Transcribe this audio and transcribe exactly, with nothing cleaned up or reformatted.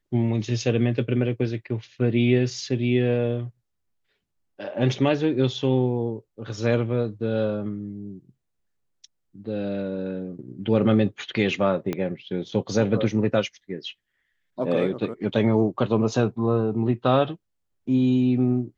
Muito sinceramente, a primeira coisa que eu faria seria. Antes de mais, eu, eu sou reserva da, da- do armamento português, vá, digamos. Eu sou reserva Ok, dos militares portugueses. ok, Eh, Eu, te- ok. eu tenho o cartão da cédula militar e,